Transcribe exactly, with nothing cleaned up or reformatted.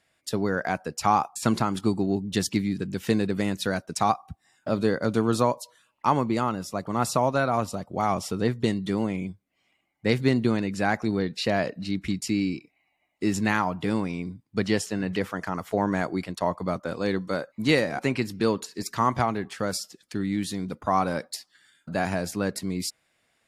to where at the top, sometimes Google will just give you the definitive answer at the top of their of the results. I'm gonna be honest, like when I saw that, I was like, wow, so they've been doing they've been doing exactly what Chat G P T is now doing, but just in a different kind of format. We can talk about that later. But yeah, I think it's built, it's compounded trust through using the product that has led to me